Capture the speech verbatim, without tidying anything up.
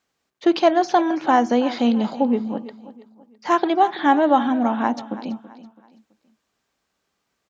تو کلاسمون فضای خیلی خوبی بود. تقریبا همه با هم راحت بودیم.